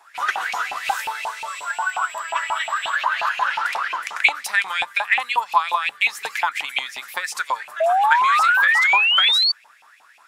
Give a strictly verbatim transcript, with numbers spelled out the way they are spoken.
In Tamworth, the annual highlight is the Country Music Festival, a music festival based